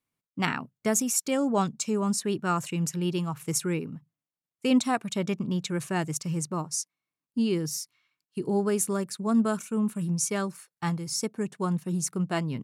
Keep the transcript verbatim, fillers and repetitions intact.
Now, does he still want two ensuite bathrooms leading off this room? The interpreter didn't need to refer this to his boss. Yes, he always likes one bathroom for himself and a separate one for his companion.